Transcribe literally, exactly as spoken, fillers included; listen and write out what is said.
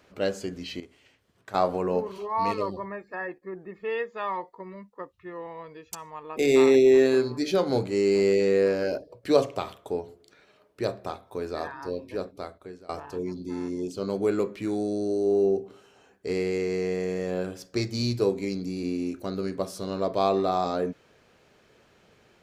presto e dici, cavolo, Un ruolo meno... come sei, più difesa o comunque più, diciamo, E all'attacco? diciamo che più attacco, più attacco, esatto, più Grande, attacco, esatto, bene, quindi bene. sono quello più eh, spedito, quindi quando mi passano la palla